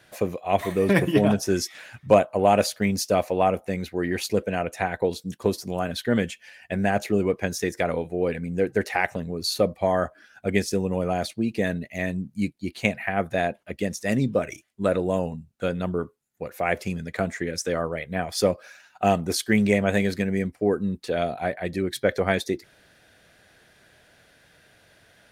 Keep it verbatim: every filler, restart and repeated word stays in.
off of, off of those performances, yeah. but a lot of screen stuff, a lot of things where you're slipping out of tackles close to the line of scrimmage. And that's really what Penn State's got to avoid. I mean, their, their tackling was subpar against Illinois last weekend, and you, you can't have that against anybody, let alone the number, what, five team in the country as they are right now. So um, the screen game, I think, is going to be important. Uh, I, I do expect Ohio State to